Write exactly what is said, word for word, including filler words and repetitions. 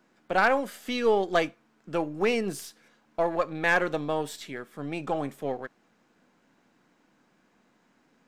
But I don't feel like the wins are what matter the most here for me going forward.